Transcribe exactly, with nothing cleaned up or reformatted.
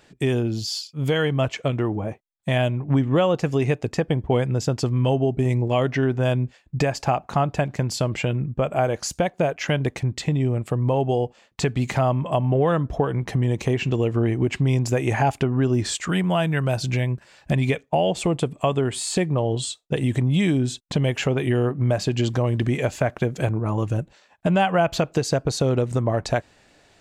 is very much underway. And we relatively hit the tipping point in the sense of mobile being larger than desktop content consumption, but I'd expect that trend to continue and for mobile to become a more important communication delivery, which means that you have to really streamline your messaging and you get all sorts of other signals that you can use to make sure that your message is going to be effective and relevant. And that wraps up this episode of the MarTech.